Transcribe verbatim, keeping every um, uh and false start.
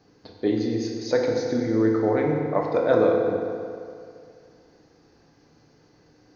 The Bazies' second studio recording after Ella album.